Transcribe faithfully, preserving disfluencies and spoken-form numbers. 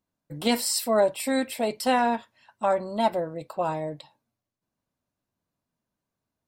Gifts for a true traiteur are never required.